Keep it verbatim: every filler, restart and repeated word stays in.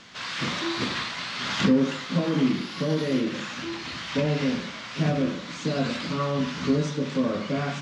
George, Cody, Cody, Bowman, Kevin, Seth, Tom, Christopher, Bass.